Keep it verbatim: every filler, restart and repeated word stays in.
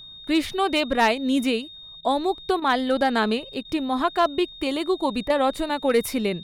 কৃষ্ণদেব রায় নিজেই অমুক্তমাল্যদা নামে একটি মহাকাব্যিক তেলুগু কবিতা রচনা করেছিলেন।